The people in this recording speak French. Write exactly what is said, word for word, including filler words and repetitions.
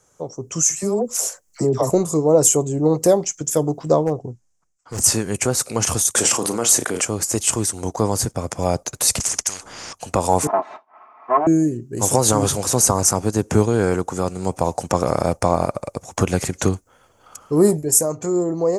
Il faut tout suivre. Mais par contre, voilà, sur du long terme, tu peux te faire beaucoup d'argent, quoi. Mais, c'est- mais tu vois, ce que moi je trouve, ce que je trouve dommage, c'est que tu vois, au States, je trouve ils ont beaucoup avancé par rapport à t- tout ce qui est crypto, comparé en France. Oui, oui, bah, ils En sont France, j'ai plus. l'impression que c'est un, c'est un peu dépeuré, euh, le gouvernement par, comparé à, par- à propos de la crypto. Oui, bah, c'est un peu le moyen.